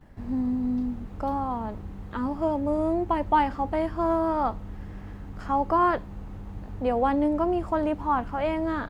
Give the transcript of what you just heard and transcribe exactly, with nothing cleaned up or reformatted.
อืมก็เอาเหอะมึงปล่อยปล่อยเขาไปเถอะเขาก็เดี๋ยววันหนึ่งก็มีคนรีพอร์ตเขาเองอะ